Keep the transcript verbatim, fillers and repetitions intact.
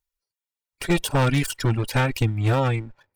توی تاریخ جلوتر که میایم